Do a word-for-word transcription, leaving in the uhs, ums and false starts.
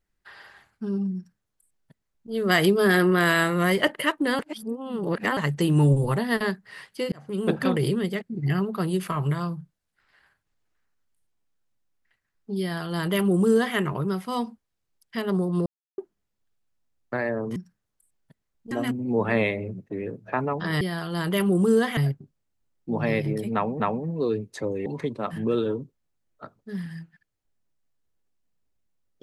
Ừ. Như vậy mà mà vậy ít khách nữa. Ủa, đó lại tùy mùa đó ha, chứ gặp những mùa cao điểm mà chắc mẹ không còn dự phòng đâu. Giờ là đang mùa mưa ở Hà Nội mà phải không, hay là mùa mùa Này tháng năm? đang mùa hè thì khá nóng. À, giờ là đang mùa mưa á hả? Mùa Mùa hè thì hè chắc. nóng nóng rồi trời cũng thỉnh thoảng mưa lớn. À.